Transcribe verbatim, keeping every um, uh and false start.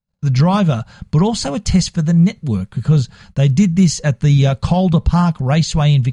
the driver, but also a test for the network, because they did this at the uh, Calder Park Raceway in Victoria.